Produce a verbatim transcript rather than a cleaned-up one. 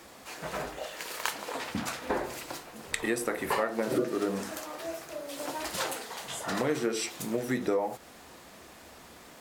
Jest taki fragment, w którym Mojżesz mówi do